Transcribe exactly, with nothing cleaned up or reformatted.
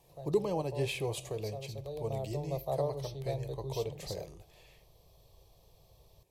Huduma ya wanajeshi wa Australia nchini Papua New Guinea kama kampeni ya Kokoda Trail